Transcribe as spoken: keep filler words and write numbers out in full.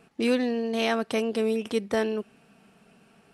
بيقول ان هي مكان جميل جدا.